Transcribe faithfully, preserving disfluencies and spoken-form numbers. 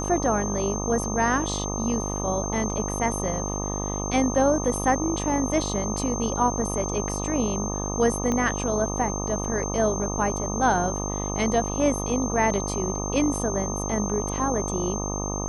for Darnley was rash, youthful, and excessive, and though the sudden transition to the opposite extreme was the natural effect of her ill-requited love, and of his ingratitude, insolence, and brutality,